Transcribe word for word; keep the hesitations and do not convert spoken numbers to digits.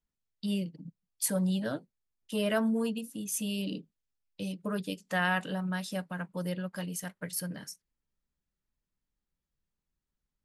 y sonido que era muy difícil eh, proyectar la magia para poder localizar personas.